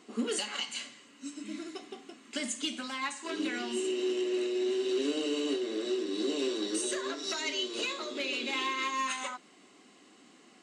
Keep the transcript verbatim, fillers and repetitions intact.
Who was that? Let's get the last one, girls. Somebody kill me now.